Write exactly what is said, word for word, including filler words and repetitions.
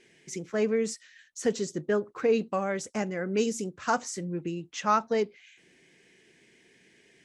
amazing flavors such as the Built Crate bars and their amazing puffs and Ruby chocolate.